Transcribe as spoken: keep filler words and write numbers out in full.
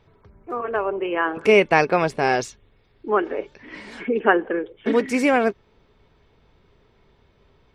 Hola, bon dia. Què tal, com estàs? Molt bé. I vosaltres? Moltíssimes gràcies.